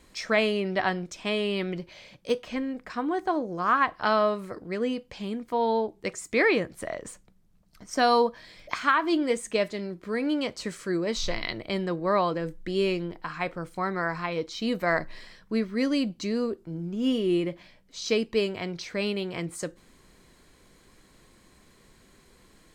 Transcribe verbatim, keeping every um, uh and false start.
untrained, untamed, it can come with a lot of really painful experiences. So having this gift and bringing it to fruition in the world of being a high performer, a high achiever, we really do need shaping and training and support